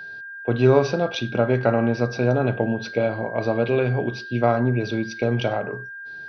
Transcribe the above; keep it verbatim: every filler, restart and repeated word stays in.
Podílel se na přípravě kanonizace Jana Nepomuckého a zavedl jeho uctívání v jezuitském řádu.